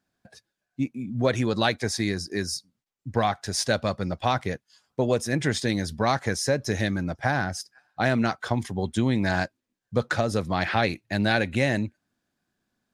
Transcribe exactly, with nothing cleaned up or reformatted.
what he would like to see is, is Brock to step up in the pocket. But what's interesting is Brock has said to him in the past, I am not comfortable doing that because of my height. And that, again,